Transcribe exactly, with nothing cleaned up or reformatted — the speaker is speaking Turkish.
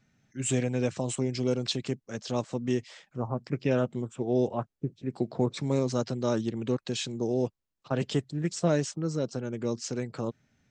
Üzerine defans oyuncuların çekip etrafa bir rahatlık yaratması, o aktiflik, o koşma zaten daha yirmi dört yaşında o hareketlilik sayesinde zaten hani Galatasaray'ın kanat